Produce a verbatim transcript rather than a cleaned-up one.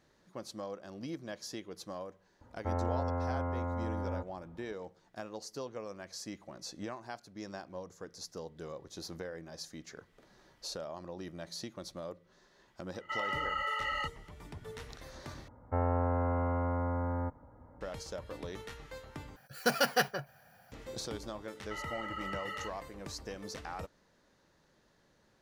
sequence mode and leave next sequence mode. I can do all the pad bank commuting that I want to do, and it'll still go to the next sequence. You don't have to be in that mode for it to still do it, which is a very nice feature. So I'm going to leave next sequence mode. I'm going to hit play here. Track separately. So there's no there's going to be no dropping of stems out of